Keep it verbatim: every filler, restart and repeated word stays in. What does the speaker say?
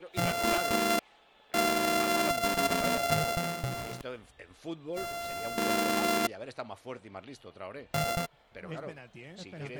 Esto en, en fútbol sería un poco más y haber estado más fuerte y más listo, Traoré. Pero claro, es penalti, ¿eh? Si quiere,